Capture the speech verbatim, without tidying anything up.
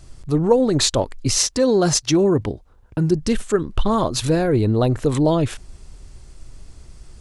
The rolling stock is still less durable, and the different parts vary in length of life.